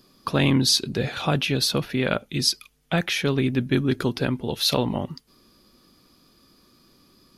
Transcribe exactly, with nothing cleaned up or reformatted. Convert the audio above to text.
claims the Hagia Sophia is actually the biblical Temple of Solomon.